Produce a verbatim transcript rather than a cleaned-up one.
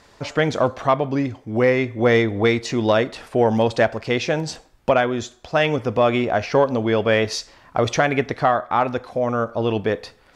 Springs are probably way, way, way too light for most applications, but I was playing with the buggy. I shortened the wheelbase. I was trying to get the car out of the corner a little bit